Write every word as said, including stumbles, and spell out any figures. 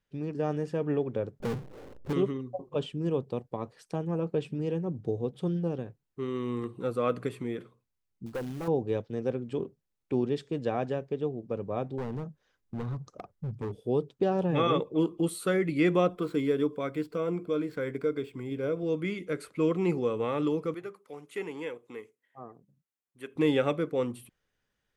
कश्मीर जाने से अब लोग डरते हैं। हम्म, जो हम्म, कश्मीर होता है और पाकिस्तान वाला कश्मीर है ना, बहुत सुंदर है। हम्म। आजाद कश्मीर। गंदा हो गया अपने इधर, जो टूरिस्ट के जा जाके जो बर्बाद हुआ है ना, वहाँ का बहुत प्यारा है हाँ, भाई। उ, उस साइड ये बात तो सही है, जो पाकिस्तान वाली साइड का कश्मीर है वो अभी एक्सप्लोर नहीं हुआ, वहाँ लोग अभी तक पहुंचे नहीं है उतने हाँ। जितने यहाँ पे पहुंच